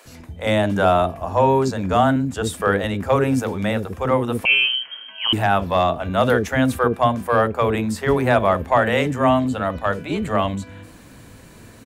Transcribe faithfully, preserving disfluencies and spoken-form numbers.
and uh, a hose and gun just for any coatings that we may have to put over the fire. We have uh, another transfer pump for our coatings. Here we have our Part A drums and our Part B drums.